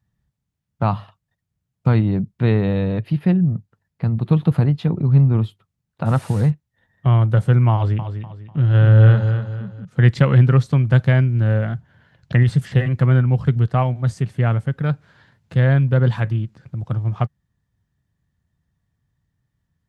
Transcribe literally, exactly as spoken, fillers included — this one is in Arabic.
صح. طيب آه، في فيلم كان بطولته فريد شوقي وهند رستم، تعرفوا ايه؟ اه ده فيلم عظيم. آه فريد شوقي هند رستم ده كان آه كان يوسف شاهين كمان المخرج بتاعه ممثل فيه على فكرة. كان باب الحديد لما كانوا في محطة.